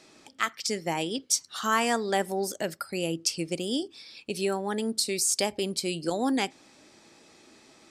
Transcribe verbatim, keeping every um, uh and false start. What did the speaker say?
activate higher levels of creativity, if you are wanting to step into your next